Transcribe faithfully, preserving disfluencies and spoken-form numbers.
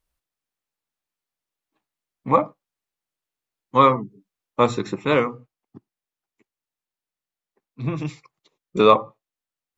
Ouais, ouais, ah, c'est exceptionnel, hein. C'est ça.